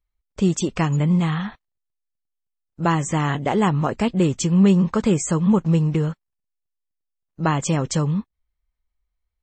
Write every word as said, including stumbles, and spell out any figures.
thì chị càng nấn ná. Bà già đã làm mọi cách để chứng minh có thể sống một mình được. Bà trèo trống.